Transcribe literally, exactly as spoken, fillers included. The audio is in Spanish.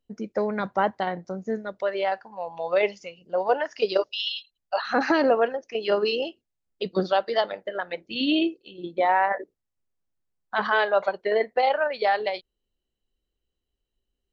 una pata, entonces no podía como moverse. Lo bueno es que yo vi, ajá, lo bueno es que yo vi y pues rápidamente la metí y ya, ajá, lo aparté del perro y ya le